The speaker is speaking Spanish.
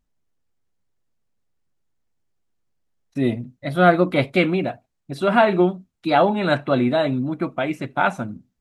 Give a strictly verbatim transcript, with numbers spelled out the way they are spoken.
Sí, eso es algo que es que, mira, eso es algo que aún en la actualidad en muchos países pasan.